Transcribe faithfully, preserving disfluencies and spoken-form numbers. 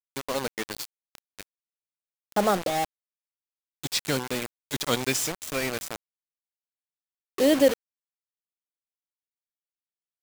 Tamam be. üç öndeyim. üç öndesin. Sıra yine sen. Iğdır.